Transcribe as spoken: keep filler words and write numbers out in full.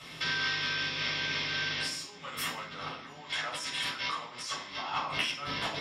So, meine Freunde, hallo und herzlich willkommen zum Haarschneiden.